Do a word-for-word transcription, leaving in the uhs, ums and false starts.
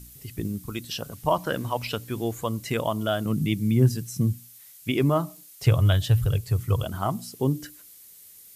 Ich bin politischer Reporter im Hauptstadtbüro von T-Online und neben mir sitzen, wie immer, T-Online-Chefredakteur Florian Harms und